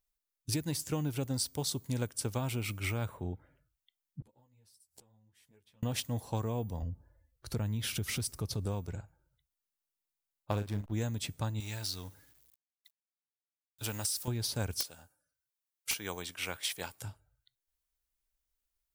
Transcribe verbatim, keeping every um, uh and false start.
Z jednej strony w żaden sposób nie lekceważysz grzechu, bo on jest tą śmiercionośną chorobą, która niszczy wszystko, co dobre. Ale dziękujemy Ci, Panie Jezu, że na swoje serce przyjąłeś grzech świata.